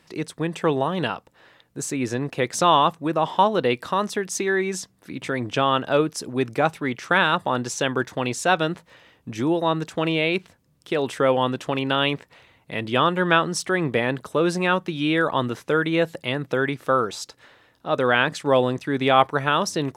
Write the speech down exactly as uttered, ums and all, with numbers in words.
its winter lineup. The season kicks off with a holiday concert series featuring John Oates with Guthrie Trapp on December twenty-seventh, Jewel on the twenty-eighth, Kiltro on the twenty-ninth, and Yonder Mountain String Band closing out the year on the thirtieth and thirty-first. Other acts rolling through the Opera House include